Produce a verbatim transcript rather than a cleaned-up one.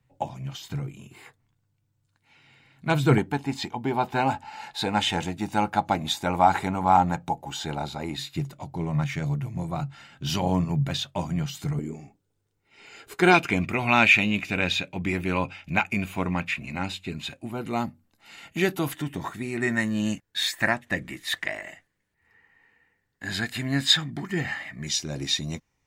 ohňostrojích. Navzdory petici obyvatel se naše ředitelka paní Stelváchenová nepokusila zajistit okolo našeho domova zónu bez ohňostrojů. V krátkém prohlášení, které se objevilo na informační nástěnce, uvedla, že to v tuto chvíli není strategické. Zatím něco bude, mysleli si někdo.